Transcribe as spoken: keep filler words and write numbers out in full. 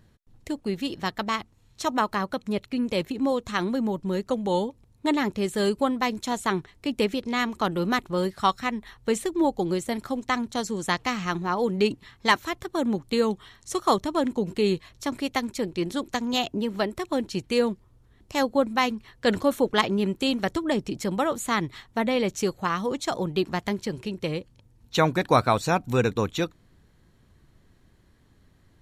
Thưa quý vị và các bạn, trong báo cáo cập nhật kinh tế vĩ mô tháng mười một mới công bố, Ngân hàng Thế giới World Bank cho rằng kinh tế Việt Nam còn đối mặt với khó khăn với sức mua của người dân không tăng cho dù giá cả hàng hóa ổn định, lạm phát thấp hơn mục tiêu, xuất khẩu thấp hơn cùng kỳ, trong khi tăng trưởng tín dụng tăng nhẹ nhưng vẫn thấp hơn chỉ tiêu. Theo World Bank, cần khôi phục lại niềm tin và thúc đẩy thị trường bất động sản và đây là chìa khóa hỗ trợ ổn định và tăng trưởng kinh tế. Trong kết quả khảo sát vừa được tổ chức,